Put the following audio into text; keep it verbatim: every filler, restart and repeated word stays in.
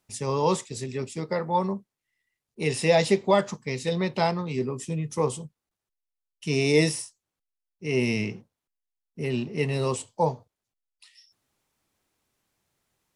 C O dos, que es el dióxido de carbono, el C H cuatro, que es el metano, y el óxido nitroso, que es eh, el N dos O.